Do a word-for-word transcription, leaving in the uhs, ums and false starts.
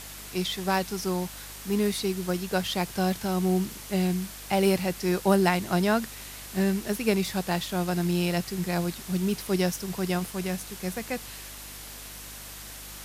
és változó minőségű vagy igazságtartalmú, elérhető online anyag, az igenis hatással van a mi életünkre, hogy, hogy mit fogyasztunk, hogyan fogyasztjuk ezeket.